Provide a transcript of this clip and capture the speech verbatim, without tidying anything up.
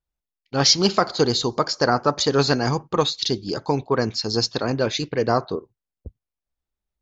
Dalšími faktory jsou pak ztráta přirozeného prostředí a konkurence ze strany dalších predátorů.